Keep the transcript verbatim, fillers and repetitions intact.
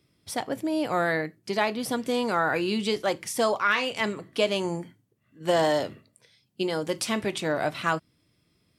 upset with me, or did I do something, or are you just like, so I am getting the, you know, the temperature of how